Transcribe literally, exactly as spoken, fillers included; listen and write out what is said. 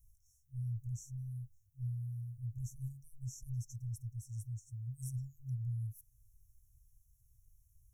пройшло пройшло недавно ще десь чотириста тисяч знищень. І загалом якби